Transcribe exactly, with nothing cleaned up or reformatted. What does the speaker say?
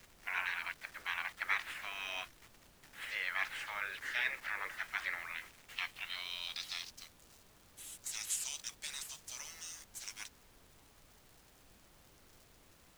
Ah, questa è più bella perché verso, sì, verso il centro non c'è quasi nulla. È proprio deserto. Se sotto, appena sotto Roma, se lo perde.